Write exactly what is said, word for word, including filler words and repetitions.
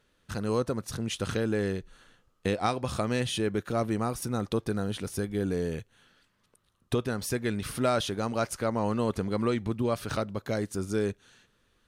אני רואה אותם צריכים להשתחל ארבע חמש בקרב עם ארסנל, טוטנהאם יש לה סגל, טוטנהאם סגל נפלא, שגם רץ כמה עונות, הם גם לא איבדו אף אחד בקיץ הזה,